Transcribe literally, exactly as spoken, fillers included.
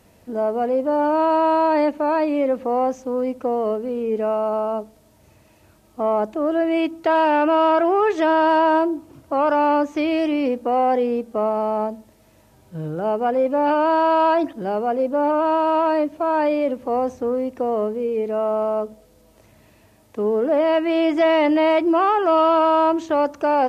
Labaliba efair fosui kovira atul vitta marujam parasiri paripan Labaliba labaliba efair fosui kovira Túl vizen egy malom, sotka